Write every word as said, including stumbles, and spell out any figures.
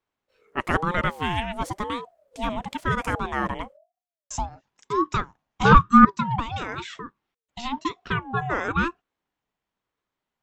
A carbonara ferve, você também tinha muito o que falar da carbonara, né? Sim. Então, eu, eu também acho. Gente, carbonara